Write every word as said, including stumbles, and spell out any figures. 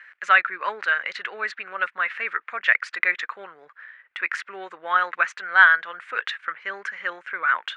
As I grew older, it had always been one of my favourite projects to go to Cornwall, to explore the wild western land on foot from hill to hill throughout.